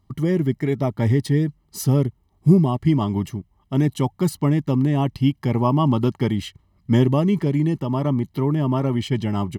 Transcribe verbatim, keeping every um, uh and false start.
Footwear વિક્રેતા કહે છે, સર, હું માફી માંગુ છું અને ચોક્કસપણે તમને આ ઠીક કરવામાં મદદ કરીશ. મહેરબાની કરીને તમારા મિત્રોને અમારા વિશે જણાવજો.